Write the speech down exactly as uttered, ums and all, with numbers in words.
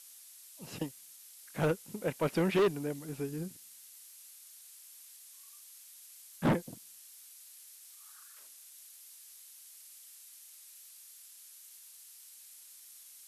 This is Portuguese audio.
Assim, o cara é, pode ser um gênio, né? Mas aí.